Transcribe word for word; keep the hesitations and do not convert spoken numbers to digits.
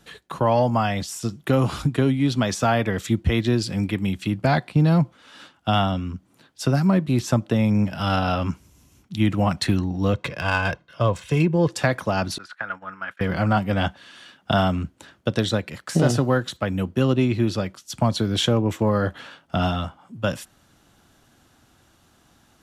crawl my, go, go use my site or a few pages and give me feedback, you know? Um, so that might be something, um, you'd want to look at. Oh, Fable Tech Labs is kind of one of my favorite. I'm not going to, um, but there's like Excessive yeah. Works by Nobility, who's like sponsored the show before. Uh, but